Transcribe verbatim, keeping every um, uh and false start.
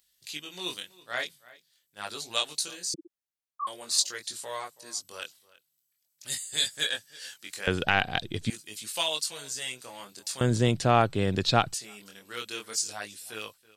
keep it moving, right? Now, there's a level to this. I don't want to stray too far off this, but because I, I, if you if you follow Twin Zinc on the Twin Zinc Talk and the Chop Team and the Real Deal versus How You Feel,